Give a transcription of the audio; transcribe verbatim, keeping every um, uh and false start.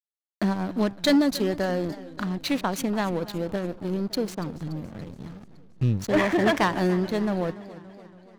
呃，我真的觉得啊、呃，至少现在我觉得刘云就像我的女儿一样，嗯，所以我很感恩，真的我